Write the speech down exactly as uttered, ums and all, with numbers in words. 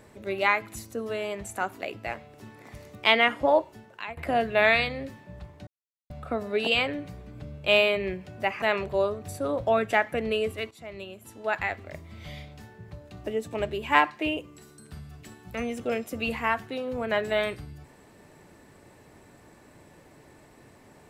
react to it and stuff like that. And I hope I could learn Korean in the house I'm going to, or Japanese or Chinese, whatever. I just want to be happy. I'm just going to be happy when I learn